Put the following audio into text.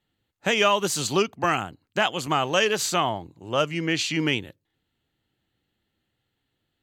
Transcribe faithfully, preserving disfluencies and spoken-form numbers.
Hey, y'all, this is Luke Bryan. That was my latest song, Love You, Miss You, Mean It.